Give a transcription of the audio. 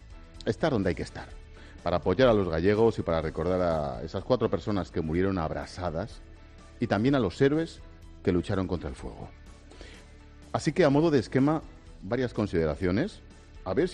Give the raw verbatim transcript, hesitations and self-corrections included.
estar donde hay que estar, para apoyar a los gallegos y para recordar a esas cuatro personas que murieron abrasadas y también a los héroes que lucharon contra el fuego. Así que, a modo de esquema, varias consideraciones, a ver si